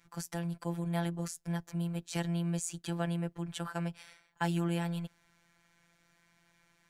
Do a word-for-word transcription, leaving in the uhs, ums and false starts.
Kostelníkovu nelibost nad mými černými síťovanými punčochami a Julianiny